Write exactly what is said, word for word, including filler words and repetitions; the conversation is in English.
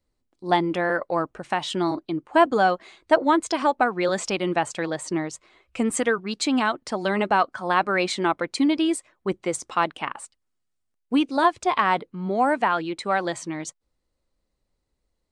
lender, or professional in Pueblo that wants to help our real estate investor listeners, consider reaching out to learn about collaboration opportunities with this podcast. We'd love to add more value to our listeners